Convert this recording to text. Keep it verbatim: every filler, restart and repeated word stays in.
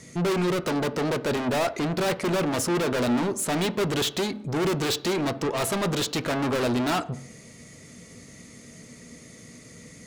ಒಂಬೈನೂರ ತೊಂಬತ್ತೊಂಬತ್ತರಿಂದ ಇಂಟ್ರಾಕ್ಯುಲರ್ ಮಸೂರಗಳನ್ನು ಸಮೀಪ ದೃಷ್ಟಿ, ದೂರದೃಷ್ಟಿ ಮತ್ತು ಅಸಮದೃಷ್ಟಿ ಕಣ್ಣುಗಳಲ್ಲಿನ